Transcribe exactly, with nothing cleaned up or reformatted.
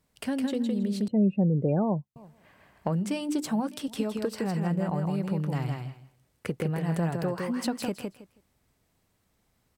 현주님이 신청해 주셨는데요. 언제인지 정확히 기억도 잘 안 나는 어느 해 봄날, 그때만 하더라도 한적했